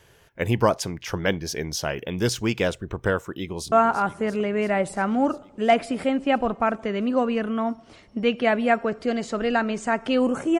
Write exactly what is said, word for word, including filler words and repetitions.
And he brought some tremendous insight. And this week, as we prepare for Eagles News, va a hacerle ver a Esamur la exigencia por parte de mi gobierno de que había cuestiones sobre la mesa que urgían.